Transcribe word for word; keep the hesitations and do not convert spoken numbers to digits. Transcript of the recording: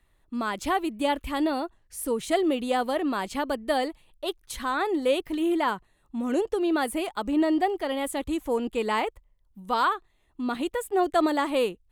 माझ्या विद्यार्थ्यानं सोशल मीडियावर माझ्याबद्दल एक छान लेख लिहिला म्हणून तुम्ही माझे अभिनंदन करण्यासाठी फोन केलायत? व्वा, माहीतच नव्हतं मला हे.